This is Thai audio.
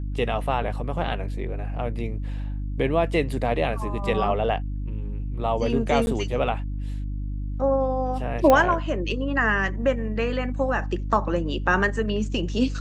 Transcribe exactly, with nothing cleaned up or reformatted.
เจนอัลฟาเนี่ยเขาไม่ค่อยอ่านหนังสือกันนะเอาจริงเป็นว่าเจนสุดท้ายที่อ่านหนังสือคือเจนเราแล้วแหละอืมเราวัยรุ่นจริงจริงจเก้าสิบริงใช่ปะล่ะโอ้ใช่เพราะใช่ว่าเราเห็นไอ้นี่นะเบนได้เล่นพวกแบบติ๊กต็อกอะไรอย่างงี้ปะมันจะมีสิ่งที่